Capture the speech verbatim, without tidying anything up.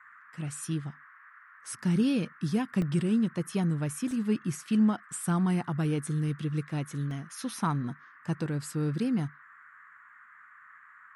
красиво. Скорее, я как героиня Татьяны Васильевой из фильма «Самая обаятельная и привлекательная» Сусанна, которая в свое время